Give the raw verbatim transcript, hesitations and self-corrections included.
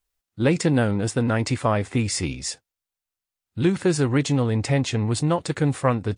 later known as the ninety-five Theses. Luther's original intention was not to confront the